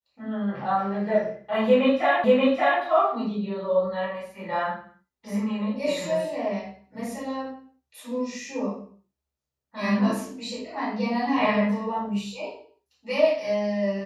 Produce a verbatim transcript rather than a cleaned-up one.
Hmm, anladım. Yani yemekler yemekler tuhaf mı geliyordu onlara mesela? Bizim Ya yemeklerimiz. şöyle mesela turşu Hı yani hı. basit bir şey değil mi? Hani genel her Evet. yerde olan bir şey ve